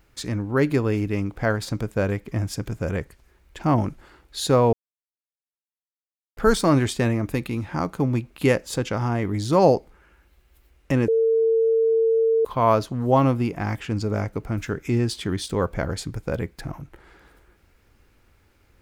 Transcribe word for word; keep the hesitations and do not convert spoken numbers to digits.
in regulating parasympathetic and sympathetic tone. So personal understanding, I'm thinking, how can we get such a high result and it cause one of the actions of acupuncture is to restore parasympathetic tone?